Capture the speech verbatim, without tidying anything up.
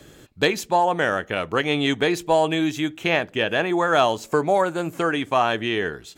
Baseball America, bringing you baseball news you can't get anywhere else for more than thirty-five years.